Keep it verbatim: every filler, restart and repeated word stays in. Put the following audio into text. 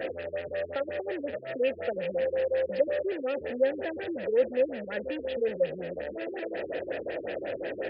पंखा स्टेज पर है, जबकि मां प्रियंका की गोद में मारपीट खेल रही है।